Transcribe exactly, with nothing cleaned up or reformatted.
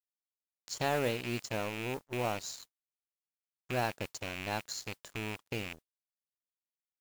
Terry-Eater was reacted next to him.